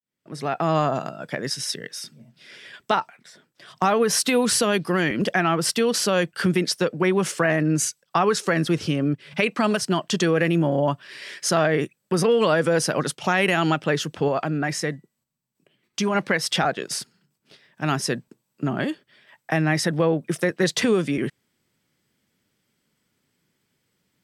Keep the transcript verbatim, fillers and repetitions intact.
I was like, oh, okay, this is serious. Yeah. But I was still so groomed and I was still so convinced that we were friends. I was friends with him. He'd promised not to do it anymore. So it was all over. So I'll just play down my police report and they said, do you want to press charges? And I said, no. And they said, well, if there, there's two of you.